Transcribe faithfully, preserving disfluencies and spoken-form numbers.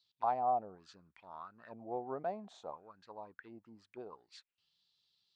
My honor is in pawn and will remain so until I pay these bills.